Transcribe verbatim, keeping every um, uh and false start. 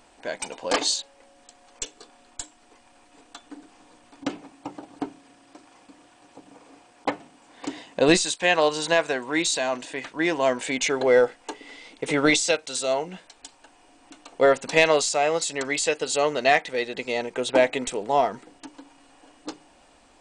back into place. At least this panel doesn't have the resound fe re-alarm feature where if you reset the zone, where if the panel is silenced and you reset the zone then activate it again, it goes back into alarm.